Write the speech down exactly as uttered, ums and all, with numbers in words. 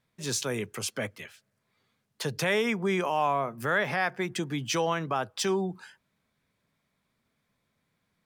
legislative perspective. Today, we are very happy to be joined by two